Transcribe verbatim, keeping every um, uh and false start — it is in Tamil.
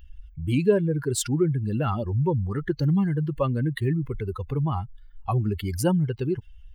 பீகார்ல இருக்கிற ஸ்டூடண்ட்டுங்க எல்லாம் ரொம்ப முரட்டுத்தனமா நடந்துப்பாங்கன்னு கேள்விப்பட்டதுக்கு அப்புறமா அவங்களுக்கு எக்ஸாம் நடத்தவே